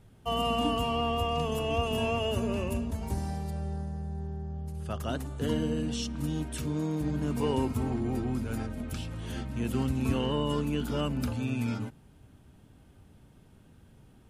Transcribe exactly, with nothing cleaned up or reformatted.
فقط عشق میتونه با بودنش یه دنیای غمگین